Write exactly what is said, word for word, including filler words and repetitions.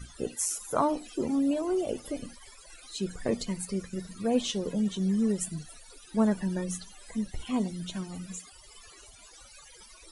It's so humiliating, she protested with racial ingenuousness, one of her most compelling charms.